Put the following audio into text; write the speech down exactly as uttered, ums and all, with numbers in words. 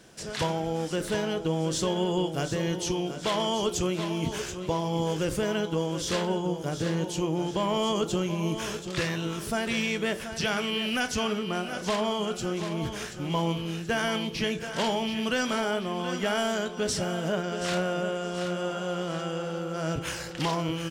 باغ فردوس و قد چوبا تویی، باغ فردوس و قد چوبا تویی، دل فریب جنت المأوا تویی. ماندم که عمر من آید به سر،